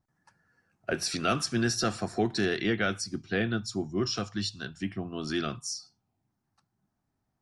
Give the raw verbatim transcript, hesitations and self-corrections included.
Als Finanzminister verfolgte er ehrgeizige Pläne zur wirtschaftlichen Entwicklung Neuseelands.